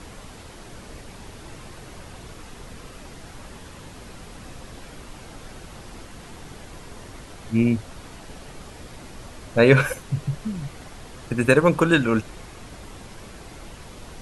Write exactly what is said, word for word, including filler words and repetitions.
مم. ايوه. انت تقريبا كل اللي قلت